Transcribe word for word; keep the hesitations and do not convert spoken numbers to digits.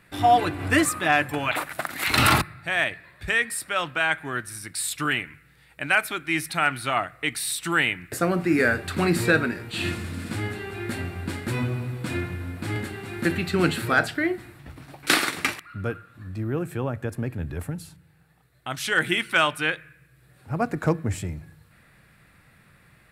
haul with this bad boy. Hey, pig spelled backwards is extreme. And that's what these times are, extreme. So I want the uh, twenty-seven inch. fifty-two inch flat screen? But do you really feel like that's making a difference? I'm sure he felt it. How about the Coke machine?